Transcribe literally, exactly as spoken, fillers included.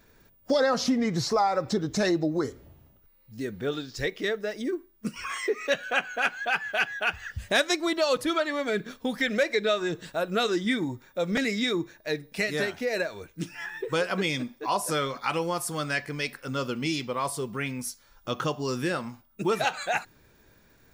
What else she need to slide up to the table with? The ability to take care of that you? I think we know too many women who can make another another you, a mini you, and can't yeah. take care of that one. But I mean, also, I don't want someone that can make another me, but also brings a couple of them with her.